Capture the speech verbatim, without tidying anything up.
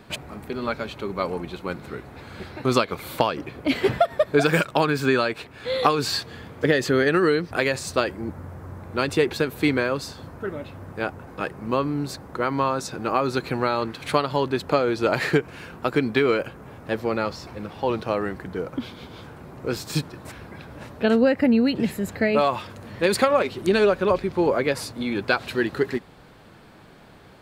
I'm feeling like I should talk about what we just went through. It was like a fight. It was like, honestly, like, I was, okay, so we're in a room, I guess like ninety-eight percent females. Pretty much. Yeah, like mums, grandmas, and I was looking around trying to hold this pose that I, could, I couldn't do it. Everyone else in the whole entire room could do it. It was gotta work on your weaknesses, Craig. Oh, it was kind of like, you know, like a lot of people, I guess you adapt really quickly.